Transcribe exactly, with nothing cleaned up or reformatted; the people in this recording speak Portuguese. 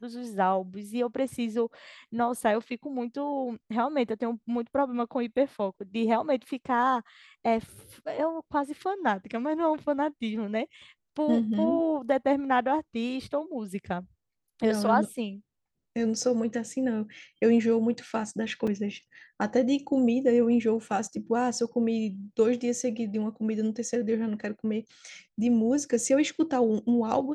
todos os álbuns, e eu preciso, nossa, eu fico muito, realmente, eu tenho muito problema com hiperfoco, de realmente ficar, é, f- eu quase fanática, mas não é um fanatismo, né? Por, Uhum. por determinado artista ou música. Eu Não, sou eu não, assim. eu não sou muito assim, não. Eu enjoo muito fácil das coisas. Até de comida eu enjoo fácil. Tipo, ah, se eu comi dois dias seguidos de uma comida, no terceiro dia eu já não quero comer. De música, se eu escutar um, um álbum